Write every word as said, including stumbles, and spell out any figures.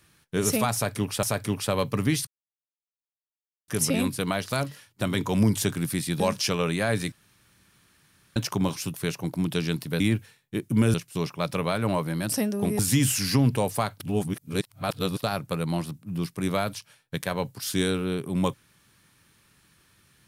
face àquilo que, àquilo que estava previsto, que deveriam de ser mais tarde, também com muito sacrifício de mortes salariais e antes, como a Restudo fez com que muita gente tivesse de ir, mas as pessoas que lá trabalham, obviamente, com que isso junto ao facto de houve de adotar para mãos de, dos privados, acaba por ser uma